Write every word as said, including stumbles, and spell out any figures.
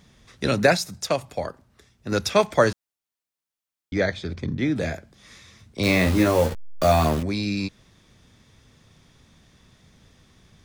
You know, that's the tough part. And the tough part is you actually can do that. And, you know, um, we